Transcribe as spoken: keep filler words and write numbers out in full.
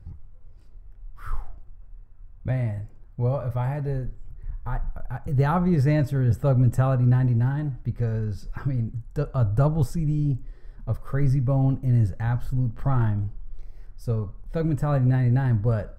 Man, well, if I had to, I, I the obvious answer is Thug Mentality ninety-nine, because I mean a double C D of Crazy Bone in his absolute prime. So Thug Mentality ninety-nine, but